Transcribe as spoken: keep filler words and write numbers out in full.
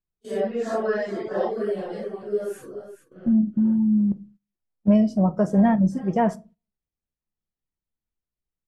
旋律稍微柔和一点，没什么歌词。嗯嗯，没有什么歌词，那你是比较